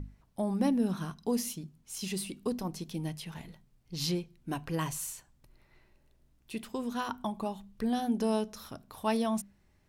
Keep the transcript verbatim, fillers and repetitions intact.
On m'aimera aussi si je suis authentique et naturelle. J'ai ma place. Tu trouveras encore plein d'autres croyances